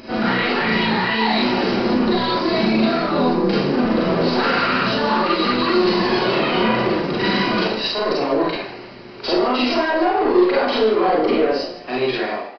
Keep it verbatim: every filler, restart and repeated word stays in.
Sorry, Tyler. So why don't you say hello? We've got two ideas. I need your help.